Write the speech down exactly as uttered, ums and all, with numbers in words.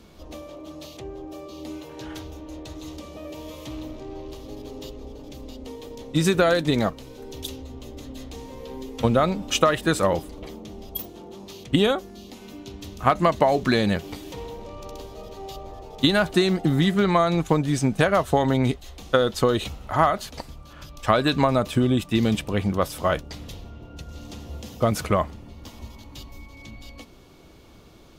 Diese drei Dinger. Und dann steigt es auf. Hier hat man Baupläne. Je nachdem, wie viel man von diesem Terraforming-Zeug hat, schaltet man natürlich dementsprechend was frei. Ganz klar.